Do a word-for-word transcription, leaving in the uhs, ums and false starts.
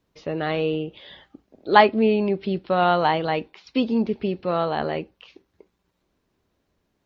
and I like meeting new people. I like speaking to people. I like